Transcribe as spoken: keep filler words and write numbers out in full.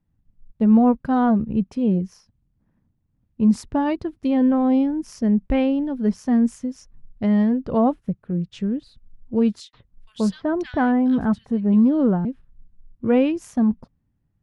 the more calm it is. In spite of the annoyance and pain of the senses and of the creatures, which, for some time after the new life, raise some